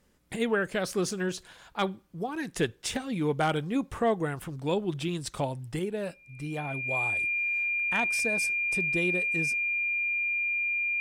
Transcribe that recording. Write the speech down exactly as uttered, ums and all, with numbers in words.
Hey, Rarecast listeners, I wanted to tell you about a new program from Global Genes called Data D I Y. Access to data is